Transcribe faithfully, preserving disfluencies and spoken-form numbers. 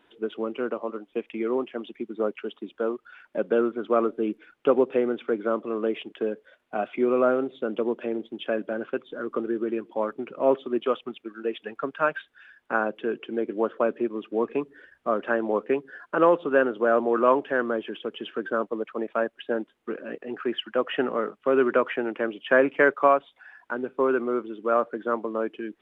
this winter at one hundred fifty euro in terms of people's electricity bill, uh, bills, as well as the double payments, for example, in relation to uh, fuel allowance and double payments and child benefits are going to be really important. Also, the adjustments with relation to income tax uh, to, to make it worthwhile people's working or time working. And also then as well, more long-term measures such as, for example, the twenty-five percent re- increase reduction or further reduction in terms of childcare costs, and the further moves as well, for example, now to